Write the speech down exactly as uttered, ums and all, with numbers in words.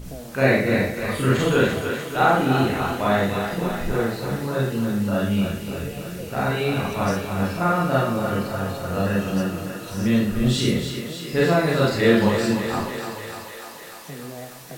그러니까 이게 술을 쳐줘야죠. 딸이 아빠에게 태도를 선물해주는 다니 딸이 아빠를 사랑한다는 말을 잘 전달해주는 김민균 씨. 세상에서 제일 멋진 아